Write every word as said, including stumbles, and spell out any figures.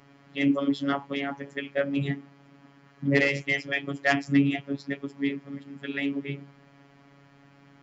ये इन्फॉर्मेशन आपको यहाँ पे फिल करनी है। मेरे इस केस में कुछ टैक्स नहीं है तो इसलिए कुछ भी इन्फॉर्मेशन फिल नहीं होगी।